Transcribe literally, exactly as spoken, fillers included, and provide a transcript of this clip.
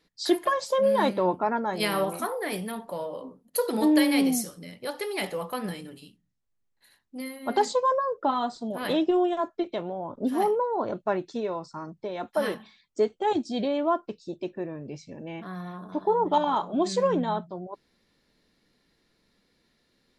失敗してみないとわからないんいや、わだよね。かんない。なんか、ちょっとうもったいないですん。よね。やってみないとわかんないのに。ね私がなんか、そえ。の営はい。業をやってても、日本はい。のやっぱり企業さんって、やっぱりはい。絶対事例はって聞いてくるんですよね。とああ、ころが、なるほど。う面白いなとん。思